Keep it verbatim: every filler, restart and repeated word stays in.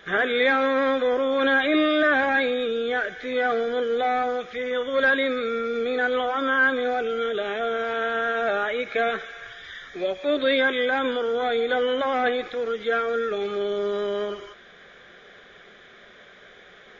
هل ينظرون إلا أن يأتيهم الله في ظلل من الغمام والملائكة وقضي الأمر وإلى الله ترجع الأمور.